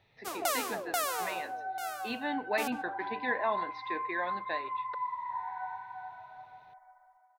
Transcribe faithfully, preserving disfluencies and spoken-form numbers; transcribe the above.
to keep sequences of commands, even waiting for particular elements to appear on the page.